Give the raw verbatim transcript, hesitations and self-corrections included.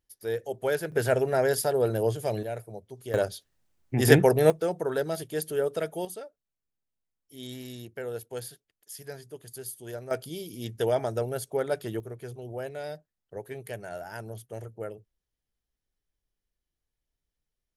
Este, o puedes empezar de una vez a lo del negocio familiar, como tú quieras. Dice, Ujú. por mí no tengo problema si quieres estudiar otra cosa, y, pero después sí necesito que estés estudiando aquí y te voy a mandar a una escuela que yo creo que es muy buena, creo que en Canadá, no, no recuerdo.